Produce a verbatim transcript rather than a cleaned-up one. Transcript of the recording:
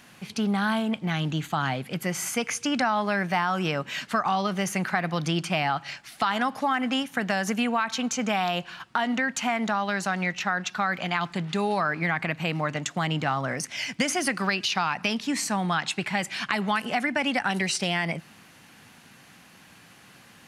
fifty-nine ninety-five. It's a sixty dollar value for all of this incredible detail. Final quantity for those of you watching today, under ten dollars on your charge card, and out the door, you're not gonna pay more than twenty dollars. This is a great shot. Thank you so much, because I want everybody to understand